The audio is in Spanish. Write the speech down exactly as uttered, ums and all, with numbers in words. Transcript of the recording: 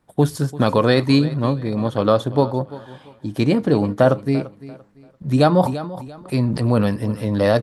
Justo me acordé de ti, ¿no? Que hemos hablado hace poco, y quería preguntarte, digamos, en, en, bueno, en, en- en la edad